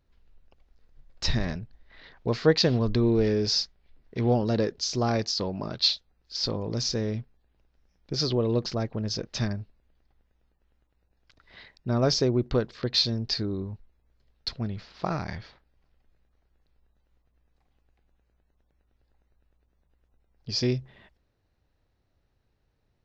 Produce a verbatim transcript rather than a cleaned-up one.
ten. What friction will do is it won't let it slide so much. So let's say this is what it looks like when it's at ten. Now let's say we put friction to twenty-five. You see?